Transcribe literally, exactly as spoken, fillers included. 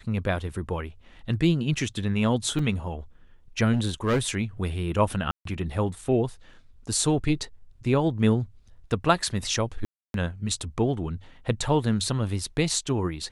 asking about everybody and being interested in the old swimming hole, Jones's grocery, where he had often argued and held forth, the sawpit, the old mill, the blacksmith shop, whose owner, Mister Baldwin, had told him some of his best stories,